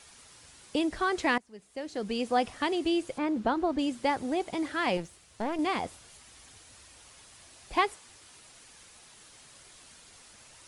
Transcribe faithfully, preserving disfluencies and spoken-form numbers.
In contrast with social bees like honeybees and bumblebees that live in hives or nests. Pests